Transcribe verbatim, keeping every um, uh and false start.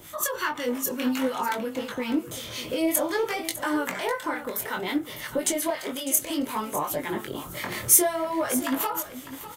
Also happens when you are whipping cream is a little bit of air particles come in, which is what these ping pong balls are going to be. So the